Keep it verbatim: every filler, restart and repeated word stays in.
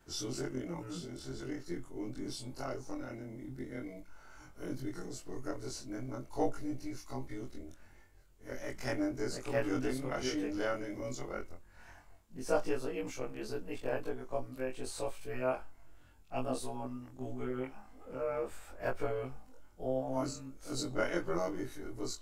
Sucerinox ist es richtig und ist ein Teil von einem I B M-Entwicklungsprogramm, das nennt man Cognitive Computing. Erkennendes Computing, Machine Learning und so weiter. Ich sagte ja soeben schon, wir sind nicht dahinter gekommen, welche Software Amazon, Google, äh, Apple und... Also, also bei Apple habe ich was